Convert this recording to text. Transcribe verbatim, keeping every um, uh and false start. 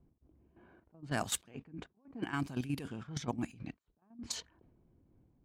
Vanzelfsprekend wordt een aantal liederen gezongen in het Spaans,